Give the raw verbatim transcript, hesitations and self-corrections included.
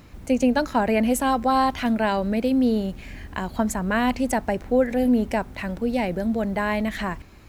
จริงๆต้องขอเรียนให้ทราบว่าทางเราไม่ได้มีความสามารถที่จะไปพูดเรื่องนี้กับทางผู้ใหญ่เบื้องบนได้นะคะ